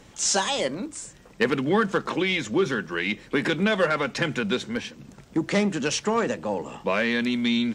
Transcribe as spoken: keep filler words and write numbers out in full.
Science? If it weren't for Klee's wizardry, we could never have attempted this mission. You came to destroy the Gola. By any means